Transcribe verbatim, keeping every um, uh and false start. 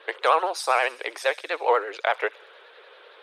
McDonnell signed executive orders after